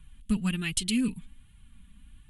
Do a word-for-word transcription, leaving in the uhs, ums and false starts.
But what am I to do?